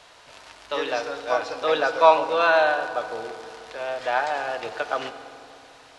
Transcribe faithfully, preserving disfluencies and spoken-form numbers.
Tôi là tôi là con của bà cụ đã được các ông